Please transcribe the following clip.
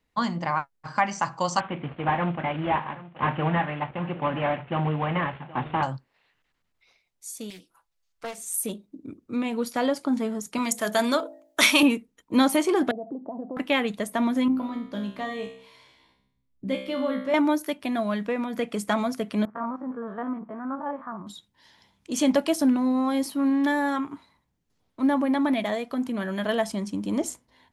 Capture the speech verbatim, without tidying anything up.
¿no? En trabajar esas cosas que te llevaron por ahí a, a que una relación que podría haber sido muy buena haya fallado. Sí, pues sí, me gustan los consejos que me estás dando. No sé si los voy a aplicar porque ahorita estamos en como en tónica de, de que volvemos, de que no volvemos, de que estamos, de que no estamos, entonces realmente no nos alejamos. Y siento que eso no es una, una buena manera de continuar una relación, ¿sí entiendes?